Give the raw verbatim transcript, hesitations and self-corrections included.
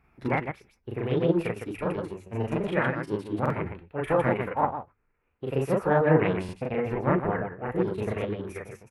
The X is the remaining sixty trophies, and the finisher honor seems to be one hundred, or twelve hundred for all. It is so well arranged that there is one order of each of the remaining sixes.